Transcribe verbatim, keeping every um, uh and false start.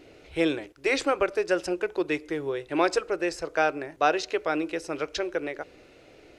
Hail net. देश में बढ़ते जल संकट को देखते हुए हिमाचल प्रदेश सरकार ने बारिश के पानी के संरक्षण करने का